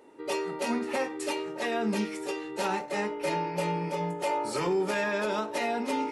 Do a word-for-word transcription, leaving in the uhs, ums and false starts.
und hätte er nicht da erkennen, so wär er nie